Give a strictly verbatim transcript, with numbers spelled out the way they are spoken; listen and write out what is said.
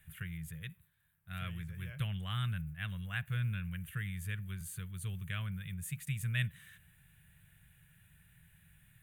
three E Z. Uh, with with yeah. Don Lunn and Alan Lappin, and when three E Z was uh, was all the go in the in the sixties, and then